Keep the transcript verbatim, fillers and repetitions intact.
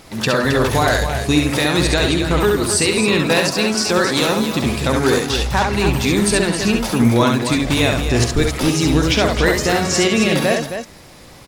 Target required. Cleveland Family's got you covered with saving and investing. Start young to become rich. Happening June seventeenth from one to two p.m. This quick, easy workshop breaks down saving and investing.